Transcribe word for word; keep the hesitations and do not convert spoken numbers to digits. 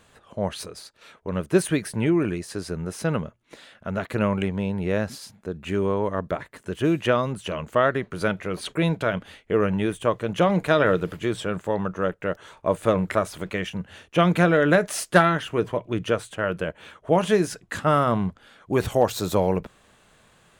Horses, one of this week's new releases in the cinema. And that can only mean, yes, the duo are back. The two Johns, John Fardy, presenter of Screen Time here on News Talk, and John Kelleher, the producer and former director of Film Classification. John Kelleher, let's start with what we just heard there. What is Calm with Horses all about?